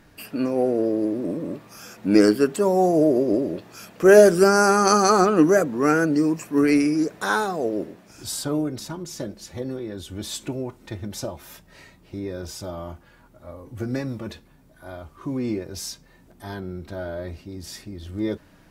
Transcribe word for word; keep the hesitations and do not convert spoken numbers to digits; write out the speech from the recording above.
No, mistletoe, present wrapped around your tree. Ow! So in some sense, Henry is restored to himself. He has uh, uh, remembered uh, who he is, and uh, he's, he's real.